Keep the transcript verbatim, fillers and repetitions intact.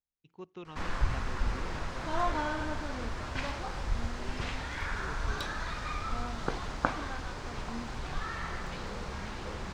Ikut tuh nonton Avengers dulu nonton. Oh, kalau nonton itu udah kok. Ikut tuh. Oh, aku nggak nonton.